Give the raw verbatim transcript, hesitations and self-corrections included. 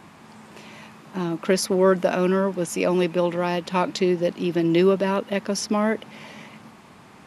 Uh, Chris Ward, the owner, was the only builder I had talked to that even knew about EchoSmart.